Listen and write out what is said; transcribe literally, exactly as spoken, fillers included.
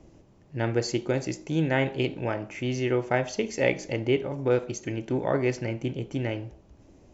Number sequence IS T nine eight one three Zero five six X and Date of birth IS twenty two August nineteen eighty nine